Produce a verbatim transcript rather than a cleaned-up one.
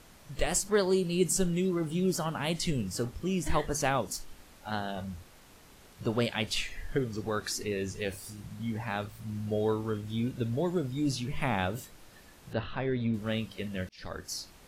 desperately need some new reviews on iTunes, so please help us out. Um, the way iTunes works is if you have more review, the more reviews you have, the higher you rank in their charts.